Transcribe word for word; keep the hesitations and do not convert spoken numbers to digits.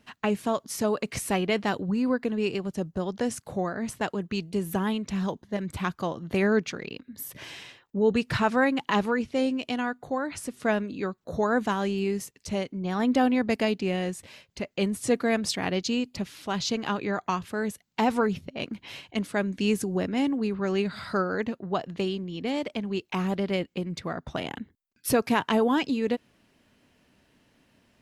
I felt so excited that we were going to be able to build this course that would be designed to help them tackle their dreams. We'll be covering everything in our course, from your core values to nailing down your big ideas to Instagram strategy to fleshing out your offers, everything. And from these women, we really heard what they needed and we added it into our plan. So Kat, I want you to